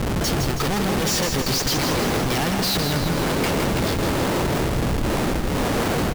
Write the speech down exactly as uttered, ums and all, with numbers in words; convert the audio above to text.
Une grande ambassade de style colonial sur la rue Académie.